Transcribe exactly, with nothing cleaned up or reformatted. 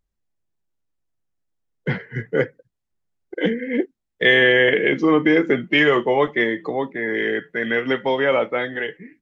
Eh, eso no tiene sentido, como que, como que tenerle fobia a la sangre.